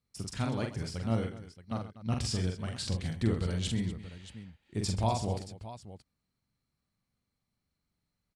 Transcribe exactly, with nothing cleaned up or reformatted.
So it's kind of like this, like not, a, like not, not to say that Mike still can't do it, but I just mean it's impossible. It's impossible.